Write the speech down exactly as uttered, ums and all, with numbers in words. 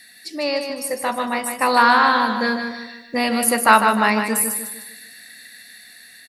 Mesmo, você estava mais calada, né, você estava mais ass